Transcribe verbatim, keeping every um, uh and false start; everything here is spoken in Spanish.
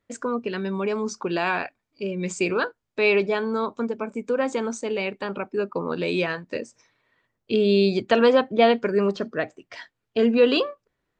es como que la memoria muscular eh, me sirva, pero ya no, ponte partituras, ya no sé leer tan rápido como leía antes. Y tal vez ya, ya le perdí mucha práctica. El violín.